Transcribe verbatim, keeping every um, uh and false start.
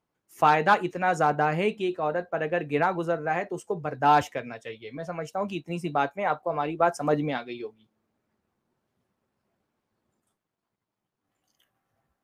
फ़ायदा इतना ज़्यादा है कि एक औरत पर अगर गिरा गुज़र रहा है तो उसको बर्दाश्त करना चाहिए। मैं समझता हूँ कि इतनी सी बात में आपको हमारी बात समझ में आ गई होगी।